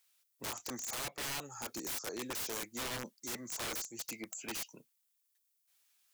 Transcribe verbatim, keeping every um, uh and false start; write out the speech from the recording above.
Nach dem Fahrplan hat die israelische Regierung ebenfalls wichtige Pflichten.